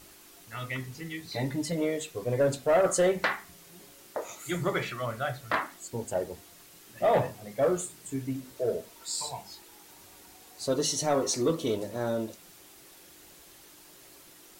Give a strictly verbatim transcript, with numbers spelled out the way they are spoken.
Now game continues. Game continues. We're going to go into priority. You're rubbish at rolling dice, man. Small table. Oh, and it goes to the orcs. Oh. So this is how it's looking, and